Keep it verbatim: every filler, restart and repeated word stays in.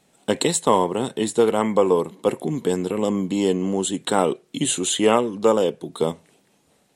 Aquesta obra és de gran valor per comprendre l'ambient musical i social de l'època.